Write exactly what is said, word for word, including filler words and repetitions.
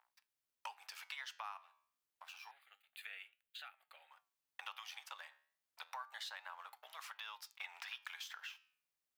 Ook niet de verkeerspaden. Maar ze zorgen dat die twee samenkomen. En dat doen ze niet alleen. De partners zijn namelijk onderverdeeld in drie clusters.